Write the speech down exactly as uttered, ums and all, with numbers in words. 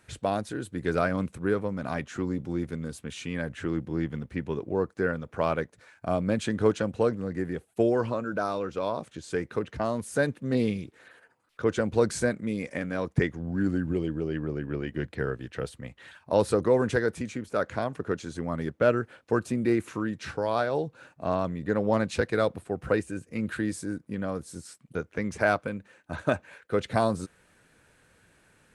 sponsors because I own three of them, and I truly believe in this machine. I truly believe in the people that work there and the product. Uh, mention Coach Unplugged, and they'll give you four hundred dollars off. Just say Coach Collins sent me. Coach Unplugged sent me, and they'll take really, really, really, really, really good care of you. Trust me. Also, go over and check out teach hoops dot com for coaches who want to get better. fourteen day free trial. Um, you're going to want to check it out before prices increases. You know, it's just that things happen. Coach Collins is